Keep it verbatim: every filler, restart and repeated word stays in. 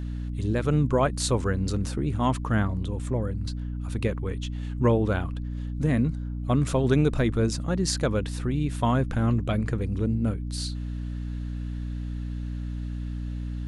Eleven bright sovereigns and three half-crowns or florins, I forget which, rolled out. Then, unfolding the papers, I discovered three five-pound Bank of England notes.